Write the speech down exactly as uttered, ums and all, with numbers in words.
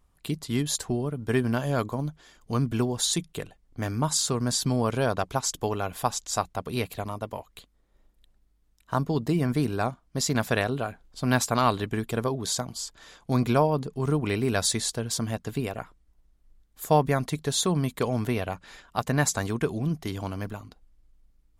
Lockigt ljust hår, bruna ögon och en blå cykel med massor med små röda plastbollar fastsatta på ekrarna där bak. Han bodde i en villa med sina föräldrar som nästan aldrig brukade vara osams och en glad och rolig lilla syster som hette Vera. Fabian tyckte så mycket om Vera att det nästan gjorde ont i honom ibland.